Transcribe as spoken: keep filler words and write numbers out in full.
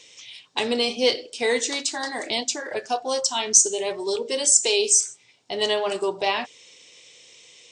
I'm going to hit carriage return or enter a couple of times so that I have a little bit of space, and then I want to go back